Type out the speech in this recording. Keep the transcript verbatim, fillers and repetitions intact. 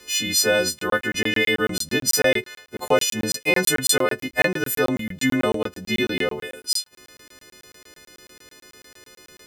She says, director J J Abrams did say the question is answered, so at the end of the film you do know what the dealio is.